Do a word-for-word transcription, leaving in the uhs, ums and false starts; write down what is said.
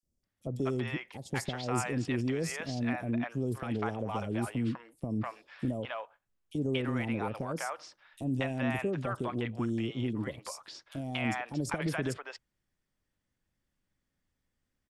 a big, a big exercise, exercise enthusiast, enthusiast and, and, and really find a lot of value from, from you know, iterating, iterating on the workouts. workouts. And then, and then the third, the third bucket, bucket would be reading books. books. And, and I'm excited, I'm excited for this. For this